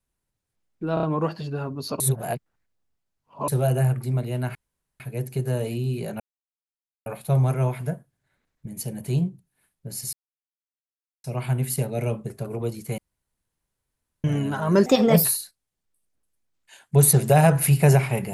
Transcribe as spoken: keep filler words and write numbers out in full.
لا، ما روحتش دهب بصراحة. بص بقى بص بقى دهب دي مليانة حاجات كده ايه. انا رحتها مرة واحدة من سنتين بس. الصراحة نفسي اجرب التجربة دي تاني. أمم، عملت إيه آه هناك؟ بص بص في دهب في كذا حاجة.